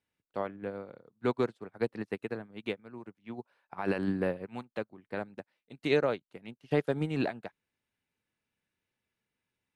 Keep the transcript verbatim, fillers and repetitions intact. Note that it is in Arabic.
بتوع البلوجرز والحاجات اللي زي كده لمّا ييجوا يعملوا review على ال المنتج والكلام ده، أنتِ إيه رأيِك؟ يعني أنتِ شايفة مين اللي أنجح؟